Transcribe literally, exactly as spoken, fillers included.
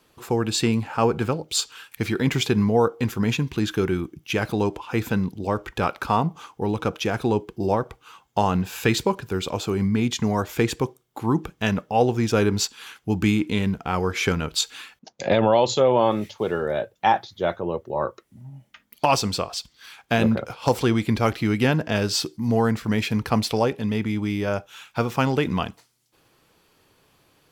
Look forward to seeing how it develops. If you're interested in more information, please go to jackalope dash larp dot com or look up Jackalope LARP on Facebook. There's also a Mage Noir Facebook group, and all of these items will be in our show notes. And we're also on Twitter at, at Jackalope LARP. Awesome sauce. And okay. Hopefully we can talk to you again as more information comes to light, and maybe we uh, have a final date in mind.